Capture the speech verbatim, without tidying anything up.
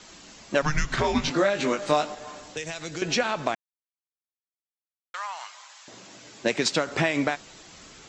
Every new college graduate thought they'd have a good job by their own. They could start paying back